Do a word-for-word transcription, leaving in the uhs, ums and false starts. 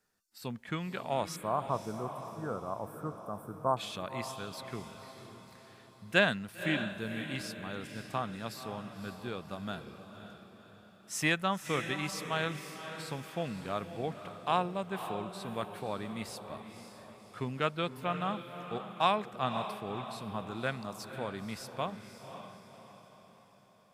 som kung Asa hade låtit göra av fruktan för Basha, Israels kung. Den fyllde nu Ismaels, Netanias son, med döda män. Sedan förde Ismael som fångar bort alla de folk som var kvar i Mispa, kungadöttrarna och allt annat folk som hade lämnats kvar i Mispa,